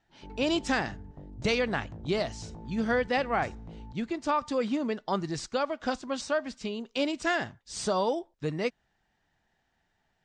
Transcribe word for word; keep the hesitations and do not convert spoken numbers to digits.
Anytime, day or night. Yes, you heard that right. You can talk to a human on the Discover customer service team anytime. So, the next